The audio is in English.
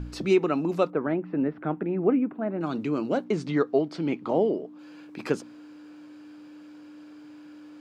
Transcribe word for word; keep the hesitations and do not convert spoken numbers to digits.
to be able to move up the ranks in this company? What are you planning on doing? What is your ultimate goal? Because